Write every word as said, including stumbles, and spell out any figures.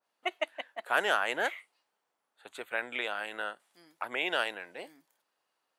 కానీ ఆయన such a friendly, ఆయన మెయిన్ ఆయన అండి